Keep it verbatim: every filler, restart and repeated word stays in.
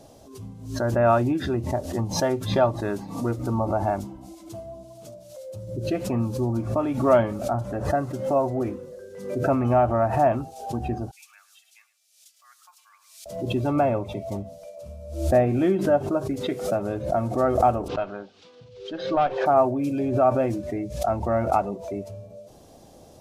so they are usually kept in safe shelters with the mother hen. The chickens will be fully grown after ten to twelve weeks, becoming either a hen, which is a female chicken, or a cockerel, which is a male chicken. They lose their fluffy chick feathers and grow adult feathers, just like how we lose our baby teeth and grow adult teeth.